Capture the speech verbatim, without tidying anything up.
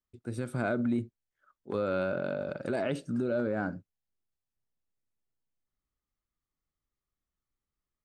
اكتشفها قبلي. و لا، عشت الدور قوي يعني.